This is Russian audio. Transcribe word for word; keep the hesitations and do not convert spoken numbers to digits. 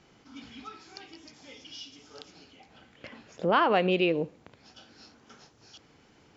слава мерил